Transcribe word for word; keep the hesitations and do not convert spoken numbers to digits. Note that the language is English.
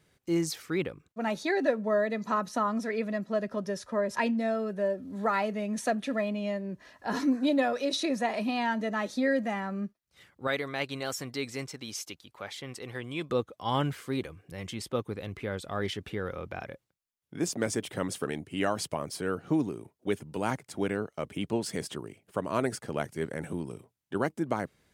is freedom. When I hear the word in pop songs or even in political discourse, I know the writhing subterranean, um, you know, issues at hand, and I hear them. Writer Maggie Nelson digs into these sticky questions in her new book, On Freedom, and she spoke with N P R's Ari Shapiro about it. This message comes from N P R sponsor Hulu with Black Twitter, A People's History from Onyx Collective and Hulu. Directed by